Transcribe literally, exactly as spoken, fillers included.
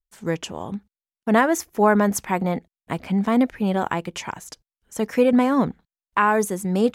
ritual. When I was four months pregnant, I couldn't find a prenatal I could trust, so I created my own. Ours is made